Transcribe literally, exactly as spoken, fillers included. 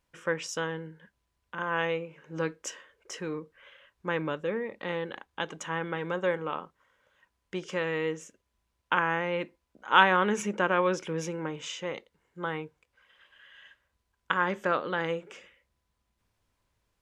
First son, I looked to my mother, and at the time my mother-in-law, because I I honestly thought I was losing my shit. Like, I felt like